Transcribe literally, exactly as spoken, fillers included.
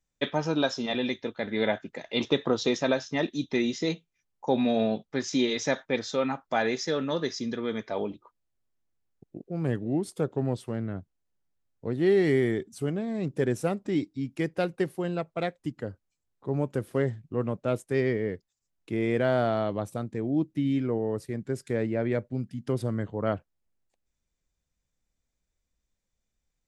le pasas la señal electrocardiográfica. Él te procesa la señal y te dice como pues si esa persona padece o no de síndrome metabólico. Uh, me gusta cómo suena. Oye, suena interesante. ¿Y y qué tal te fue en la práctica? ¿Cómo te fue? ¿Lo notaste que era bastante útil o sientes que ahí había puntitos a mejorar?